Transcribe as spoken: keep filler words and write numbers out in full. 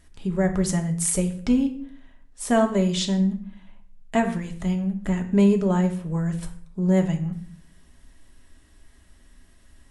He represented safety, salvation, everything that made life worth living.